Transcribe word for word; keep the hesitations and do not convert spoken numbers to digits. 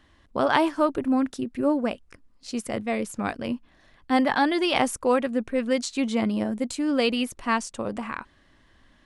"Well, I hope it won't keep you awake," she said very smartly, and under the escort of the privileged Eugenio, the two ladies passed toward the house.